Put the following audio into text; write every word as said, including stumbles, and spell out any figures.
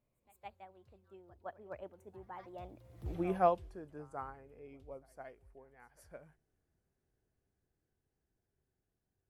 expect that we could do what we were able to do by the end. We helped to design a website for NASA.